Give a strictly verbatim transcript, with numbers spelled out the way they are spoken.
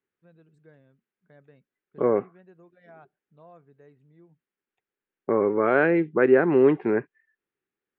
os vendedores ganham, ganham bem. Eu já vi vendedor ganhar nove, dez mil. Ó, vai variar muito, né?